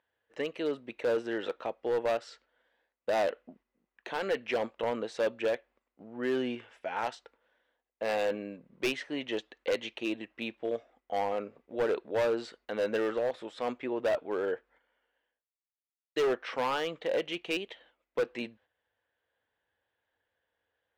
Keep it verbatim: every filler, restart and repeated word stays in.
I think it was because there's a couple of us that kind of jumped on the subject really fast and basically just educated people on what it was. And then there was also some people that were they were trying to educate, but they